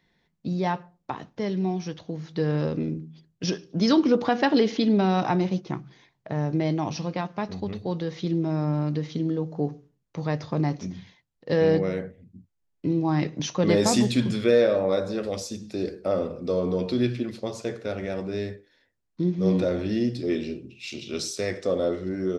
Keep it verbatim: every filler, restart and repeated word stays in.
Il n'y a pas tellement, je trouve, de... je- disons que je préfère les films euh, américains. Euh, mais non, je regarde pas trop Mhm. trop de films, euh, de films locaux, pour être honnête. Euh, Ouais. ouais, je connais Mais pas si tu beaucoup. devais, on va dire, en citer un, dans, dans tous les films français que tu as regardés dans ta Mhm. vie, tu- et je, je- je sais que tu en as vu